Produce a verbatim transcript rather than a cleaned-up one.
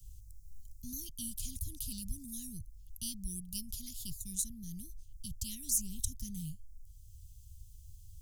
মই এই খেলখন খেলিব নোৱাৰো। এই বৰ্ড গেম খেলা শেষৰজন মানুহ এতিয়া আৰু জীয়াই থকা নাই।